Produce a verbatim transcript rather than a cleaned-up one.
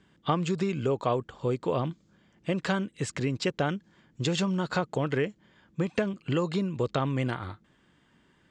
ᱟᱢ ᱡᱩᱫᱤ ᱞᱚᱜᱽ ᱟᱣᱩᱴ ᱦᱳᱭ ᱠᱚᱜᱼᱟᱢ, ᱮᱱᱠᱷᱟᱱ ᱥᱠᱨᱤᱱ ᱪᱮᱛᱟᱱ ᱡᱚᱡᱚᱢ ᱱᱟᱠᱷᱟ ᱠᱚᱬᱨᱮ ᱢᱤᱫᱴᱟᱝ ᱞᱚᱜᱽ ᱤᱱ ᱵᱳᱛᱟᱢ ᱢᱮᱱᱟᱜᱼᱟ ᱾